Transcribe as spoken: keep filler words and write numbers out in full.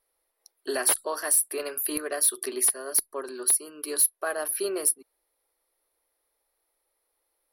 Las hojas tienen fibras utilizadas por los indios para fines de